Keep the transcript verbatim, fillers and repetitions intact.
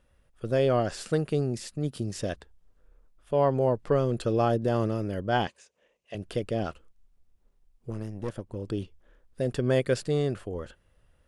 for they are a slinking, sneaking set, far more prone to lie down on their backs and kick out, when in difficulty, than to make a stand for it.